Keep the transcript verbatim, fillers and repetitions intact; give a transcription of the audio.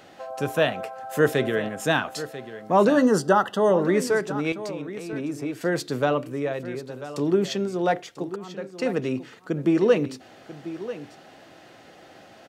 to thank for figuring this out. While doing his doctoral research in the eighteen eighties, he first developed the idea that a solution's electrical conductivity could be linked